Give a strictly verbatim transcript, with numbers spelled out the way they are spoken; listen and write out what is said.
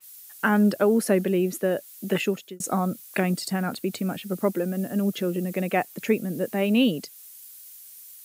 and also believes that the shortages aren't going to turn out to be too much of a problem, and, and all children are going to get the treatment that they need.